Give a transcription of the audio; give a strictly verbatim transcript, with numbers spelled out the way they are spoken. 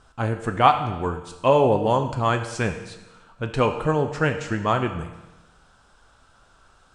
I had forgotten the words, oh, a long time since, until Colonel Trench reminded me.